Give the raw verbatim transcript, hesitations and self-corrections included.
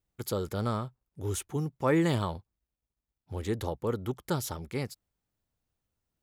चलतना घुस्पून पडलें हांव. म्हजें धोंपर दुखता सामकेंच.